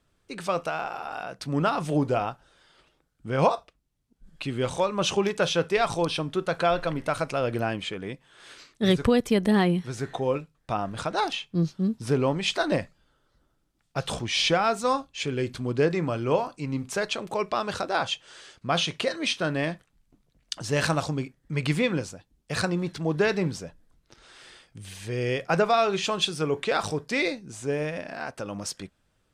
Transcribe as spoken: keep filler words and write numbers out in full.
היא כבר את התמונה הברודה, והופ, כביכול משכו לי את השטיח, או שמטו את הקרקע מתחת לרגליים שלי. ריפו את ידיי. וזה כל פעם מחדש. זה לא משתנה. התחושה הזו של להתמודד עם הלא, היא נמצאת שם כל פעם מחדש. מה שכן משתנה, זה איך אנחנו מגיבים לזה. איך אני מתמודד עם זה. והדבר הראשון שזה לוקח אותי, זה אתה לא מספיק